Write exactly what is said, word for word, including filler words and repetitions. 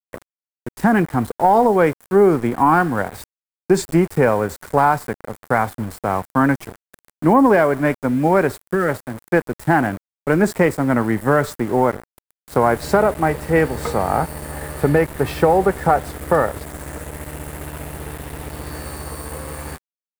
The tenon comes all the way through the armrest. This detail is classic of Craftsman-style furniture. Normally I would make the mortise first and fit the tenon, but in this case I'm going to reverse the order. So I've set up my table saw to make the shoulder cuts first.